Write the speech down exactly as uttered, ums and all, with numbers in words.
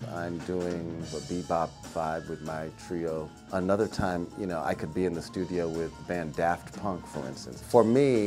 I'm doing the bebop vibe with my trio. Another time, you know, I could be in the studio with the band Daft Punk, for instance. For me,